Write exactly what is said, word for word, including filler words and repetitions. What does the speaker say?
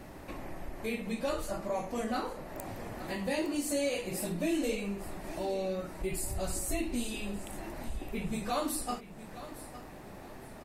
it becomes a proper noun. And when we say it's a building or it's a city, it becomes a